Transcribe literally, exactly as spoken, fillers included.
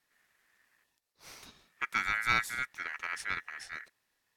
また全然はちじゅってでも楽しめるかもしれない。